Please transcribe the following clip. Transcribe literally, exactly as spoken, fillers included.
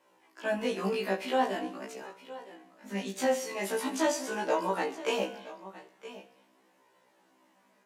그런데 용기가 필요하다는 거죠. 그래서 이 차 수준에서 삼 차 수준으로 넘어갈 때